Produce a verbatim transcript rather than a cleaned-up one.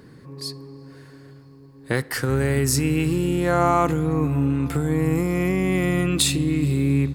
Ecclesiarum Principum